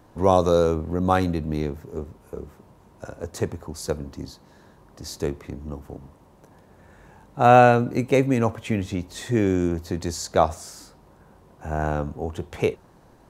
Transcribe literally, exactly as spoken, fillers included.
rather reminded me of, of, of a typical seventies dystopian novel. Um, it gave me an opportunity to, to discuss um, or to pit